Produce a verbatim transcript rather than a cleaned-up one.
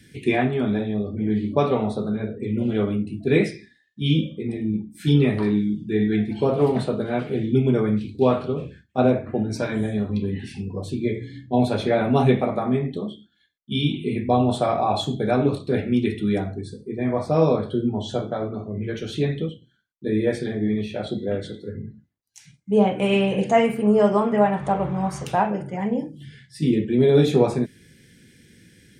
Este año, en el año dos mil veinticuatro, vamos a tener el número veintitrés y en el fines del, del veinticuatro vamos a tener el número veinticuatro para comenzar el año dos mil veinticinco. Así que vamos a llegar a más departamentos y eh, vamos a, a superar los tres mil estudiantes. El año pasado estuvimos cerca de unos dos mil ochocientos, la idea es el año que viene ya superar esos tres mil. Bien, eh, ¿está definido dónde van a estar los nuevos C E P A C de este año? Sí, el primero de ellos va a ser